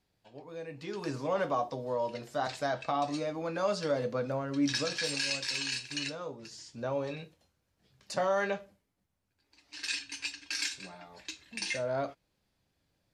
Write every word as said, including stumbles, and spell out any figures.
What we're going to do is learn about the world and facts that probably everyone knows already, but no one reads books anymore, so who knows? Knowing. Turn. Wow. Shut up.